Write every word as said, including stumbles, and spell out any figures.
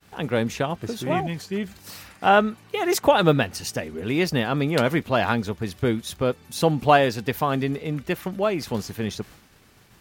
And Graham Sharp as well. Good evening, Steve. Um, yeah, it is quite a momentous day, really, isn't it? I mean, you know, every player hangs up his boots, but some players are defined in, in different ways once they finish the